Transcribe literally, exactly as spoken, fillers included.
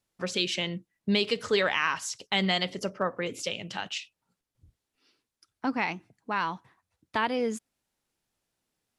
conversation, make a clear ask, and then if it's appropriate, stay in touch. Okay. Wow. That is